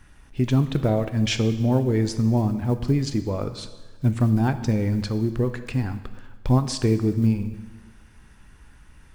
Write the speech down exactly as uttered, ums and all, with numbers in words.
He jumped about and showed more ways than one how pleased he was, and from that day until we broke camp, Ponce stayed with me.